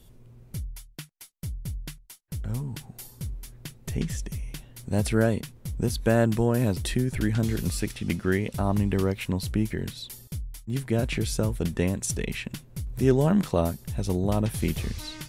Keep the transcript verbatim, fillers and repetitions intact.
Oh, tasty. That's right. This bad boy has two three hundred sixty degree omnidirectional speakers. You've got yourself a dance station. The alarm clock has a lot of features.